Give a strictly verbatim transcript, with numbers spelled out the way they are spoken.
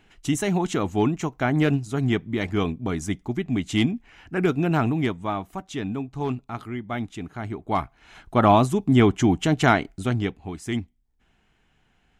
Chính sách hỗ trợ vốn cho cá nhân, doanh nghiệp bị ảnh hưởng bởi dịch covid mười chín đã được Ngân hàng Nông nghiệp và Phát triển Nông thôn Agribank triển khai hiệu quả, qua đó giúp nhiều chủ trang trại, doanh nghiệp hồi sinh.